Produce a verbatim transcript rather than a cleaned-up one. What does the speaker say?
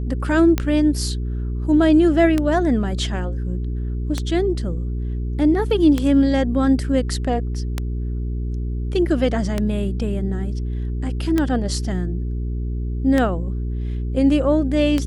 The Crown Prince, whom I knew very well in my childhood, was gentle, and nothing in him led one to expect. Think of it as I may, day and night, I cannot understand. No, in the old days